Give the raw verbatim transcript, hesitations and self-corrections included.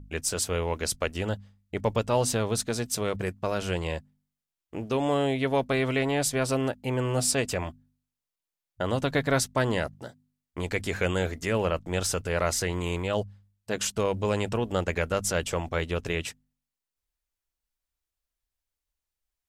в лице своего господина и попытался высказать свое предположение. «Думаю, его появление связано именно с этим». Оно-то как раз понятно. Никаких иных дел Ратмир с этой расой не имел, так что было нетрудно догадаться, о чем пойдет речь.